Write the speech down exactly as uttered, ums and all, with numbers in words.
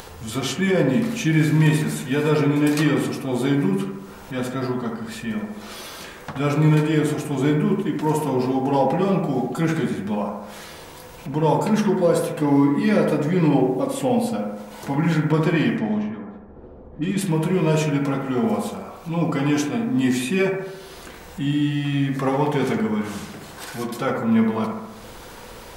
Взошли они через месяц. Я даже не надеялся, что зайдут. Я скажу, как их сеял. Даже не надеялся, что зайдут. И просто уже убрал пленку. Крышка здесь была. Убрал крышку пластиковую и отодвинул от солнца. Поближе к батарее получилось. И смотрю, начали проклевываться. Ну, конечно, не все. И про вот это говорю. Вот так у меня была